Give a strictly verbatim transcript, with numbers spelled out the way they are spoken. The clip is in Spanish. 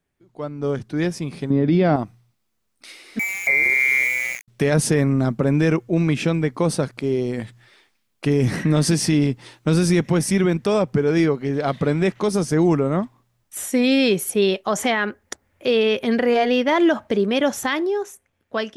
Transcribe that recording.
Cuando estudias ingeniería, te hacen aprender un millón de cosas que, que no sé si, no sé si después sirven todas, pero digo que aprendés cosas seguro, ¿no? Sí, sí. O sea, eh, en realidad los primeros años, cualquier